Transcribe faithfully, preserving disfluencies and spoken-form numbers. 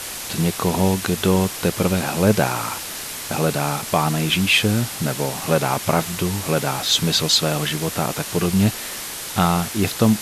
někoho, kdo teprve hledá. Hledá Pána Ježíše, nebo hledá pravdu, hledá smysl svého života a tak podobně. A je v tom